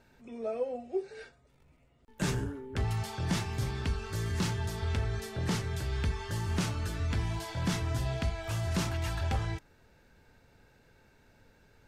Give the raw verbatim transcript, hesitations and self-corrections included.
Blow.